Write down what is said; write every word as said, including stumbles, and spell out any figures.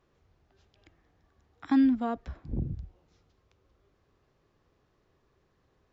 анвап